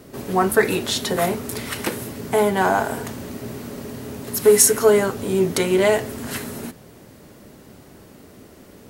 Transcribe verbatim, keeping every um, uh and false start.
one for each today. And uh, it's basically you date it